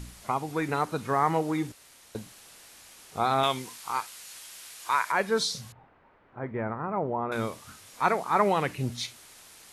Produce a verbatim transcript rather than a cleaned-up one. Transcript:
Probably not the drama we've um I, I I just again I don't want to I don't I don't want to continue